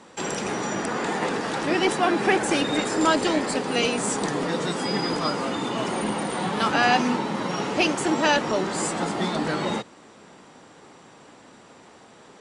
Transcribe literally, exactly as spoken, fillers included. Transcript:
Do this one pretty, because it's for my daughter, please. Not, um, pinks and purples. Just pink and purple.